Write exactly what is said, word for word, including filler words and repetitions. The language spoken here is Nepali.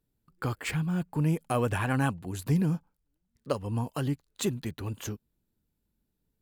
कक्षामा कुनै अवधारणा बुझ्दिनँ तब म अलिक चिन्तित हुन्छु।